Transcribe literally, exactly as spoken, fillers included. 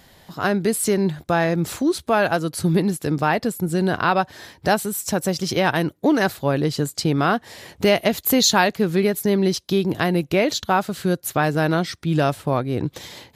Noch ein bisschen beim Fußball, also zumindest im weitesten Sinne, aber das ist tatsächlich eher ein unerfreuliches Thema. Der F C Schalke will jetzt nämlich gegen eine Geldstrafe für zwei seiner Spieler vorgehen.